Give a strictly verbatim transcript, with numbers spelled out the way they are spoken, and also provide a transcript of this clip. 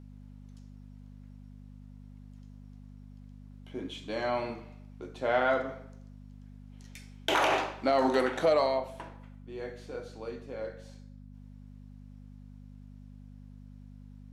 Pinch down the tab. Now we're going to cut off the excess latex.